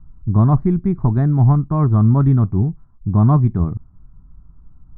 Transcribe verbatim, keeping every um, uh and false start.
গণশিল্পী খগেন মহন্তৰ জন্মদিনতো গণগীতৰ